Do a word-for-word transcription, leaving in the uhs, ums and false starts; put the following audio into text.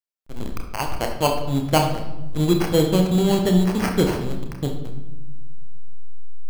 After what we've done, in which there was more than suspicion.